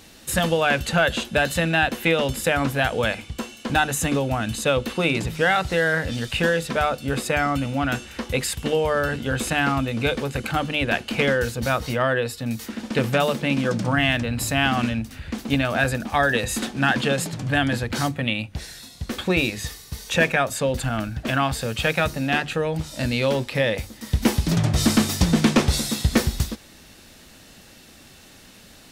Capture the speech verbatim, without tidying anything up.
symbol I've touched that's in that field sounds that way. Not a single one. So please, if you're out there and you're curious about your sound and want to explore your sound and get with a company that cares about the artist and developing your brand and sound and, you know, as an artist, not just them as a company, please check out Soultone, and also check out the Natural and the Old K.